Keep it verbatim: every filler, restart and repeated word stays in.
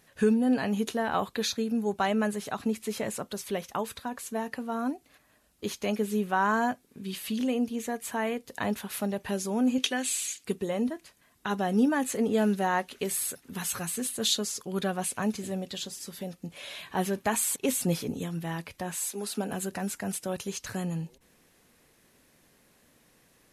Hymnen an Hitler auch geschrieben, wobei man sich auch nicht sicher ist, ob das vielleicht Auftragswerke waren. Ich denke, sie war, wie viele in dieser Zeit, einfach von der Person Hitlers geblendet. Aber niemals in ihrem Werk ist was Rassistisches oder was Antisemitisches zu finden. Also das ist nicht in ihrem Werk. Das muss man also ganz, ganz deutlich trennen.